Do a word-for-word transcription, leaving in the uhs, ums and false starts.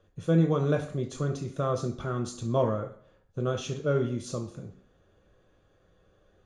If anyone left me twenty thousand pounds tomorrow, then I should owe you something.